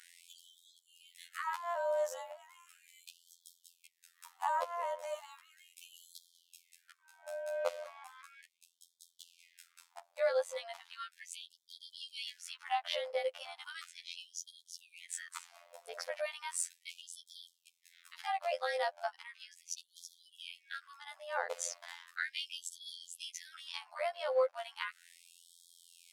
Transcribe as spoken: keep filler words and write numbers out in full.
I wasn't really, I didn't really need. You're listening to fifty-one percent E D U A M C production dedicated to women's issues and experiences. Thanks for joining us, fifty C K. We've got a great lineup of interviews this Tuesday on women in the arts. Our main guest today is the Tony and Grammy Award-winning actor